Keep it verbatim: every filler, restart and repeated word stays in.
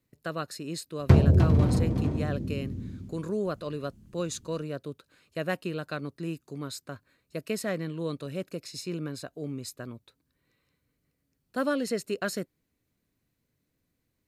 tavaksi istua vielä kauan senkin jälkeen, kun ruuat olivat pois korjatut ja väki lakannut liikkumasta ja kesäinen luonto hetkeksi silmänsä ummistanut. Tavallisesti aset